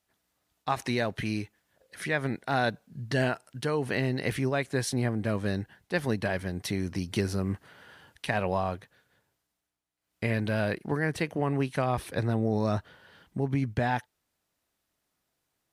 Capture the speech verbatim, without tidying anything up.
off the L P. If you haven't uh, d- dove in, if you like this and you haven't dove in, definitely dive into the Gizm catalog. And uh, we're going to take one week off, and then we'll uh, we'll be back